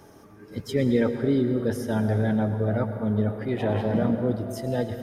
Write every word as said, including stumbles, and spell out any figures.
Ikiyongera kuri ibi ugasanga biranagora kongera kwijajara ngo igitsina